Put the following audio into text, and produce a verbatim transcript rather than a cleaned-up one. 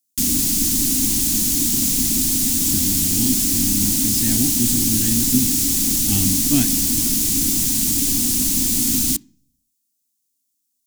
say I won't do something that I end up doing. Um, but